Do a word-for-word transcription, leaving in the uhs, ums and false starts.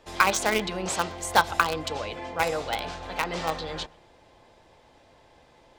I started doing some stuff I enjoyed right away. Like, I'm involved in engineering.